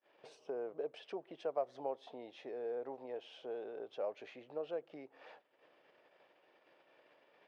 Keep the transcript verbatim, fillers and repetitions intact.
Przyczółki trzeba wzmocnić, również trzeba oczyścić nożeki.